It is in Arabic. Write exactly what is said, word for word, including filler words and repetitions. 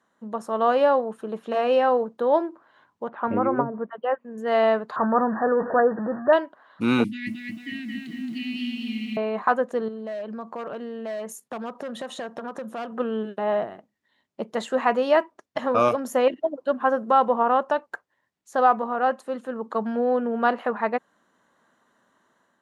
بصلاية وفلفلاية وتوم، وتحمّرهم على أيوه. البوتاجاز بتحمّرهم حلو كويس جدًا، إمم. وبعد كده بتقوم جاي حاطط ال المكر ال الس طماطم شفشق الطماطم في قلب ال التشويحة ديّة، آه. وتقوم سايبهم وتقوم حاطط بقى بهاراتك، سبع بهارات فلفل وكمون وملح وحاجات